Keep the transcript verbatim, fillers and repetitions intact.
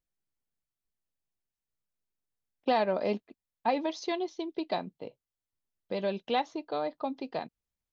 Claro, el, hay versiones sin picante, pero el clásico es con picante.